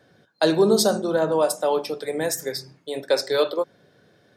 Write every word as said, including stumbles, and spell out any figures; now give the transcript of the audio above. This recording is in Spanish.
Algunos han durado hasta ocho trimestres, mientras que otros